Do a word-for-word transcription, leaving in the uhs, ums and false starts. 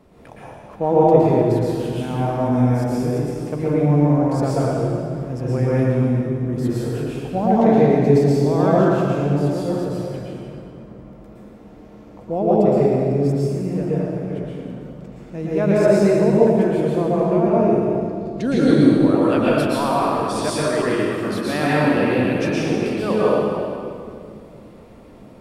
Qualitative research now in the United States is becoming more and more accepted as a way of doing research. Quantitative is large general source picture. Qualitative is the in-depth picture. Now you got to say the whole picture is about value. During the war, Levin's father was separated from his family and eventually killed.